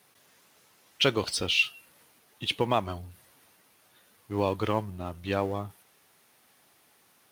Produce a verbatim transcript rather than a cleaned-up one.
Czego chcesz? Idź po mamę. Była ogromna, biała.